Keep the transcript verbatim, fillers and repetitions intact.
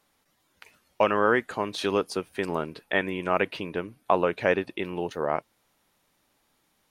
Honorary consulates of Finland and the United Kingdom are located in Luttorat.